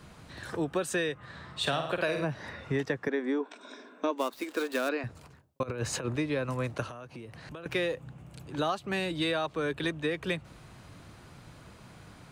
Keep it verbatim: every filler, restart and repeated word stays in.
ऊपर से शाम का टाइम है, ये चेक करे व्यू। अब वापसी की तरफ जा रहे हैं और सर्दी जो है ना वो इंतहा की है। बल्कि लास्ट में ये आप क्लिप देख लें।